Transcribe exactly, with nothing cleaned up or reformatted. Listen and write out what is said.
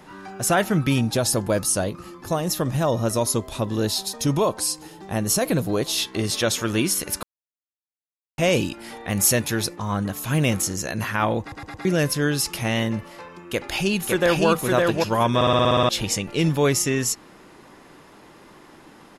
Aside from being just a website, Clients from Hell has also published two books, and the second of which is just released. It's called Pay, and centers on finances and how freelancers can get paid for get their paid work for without their the work. drama, chasing invoices.